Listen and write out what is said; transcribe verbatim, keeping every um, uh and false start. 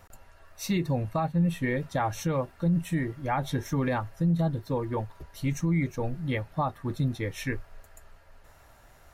系统发生学假设根据牙齿数量增加的作用，提出一种演化途径解释。